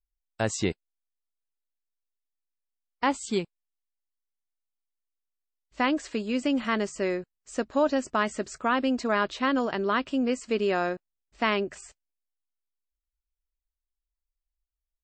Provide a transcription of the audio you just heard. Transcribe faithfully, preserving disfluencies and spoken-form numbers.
Acier. Acier. Thanks for using Hanasu. Support us by subscribing to our channel and liking this video. Thanks.